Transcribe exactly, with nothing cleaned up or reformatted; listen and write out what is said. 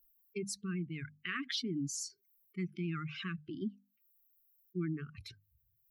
It's by their actions that they are happy or not.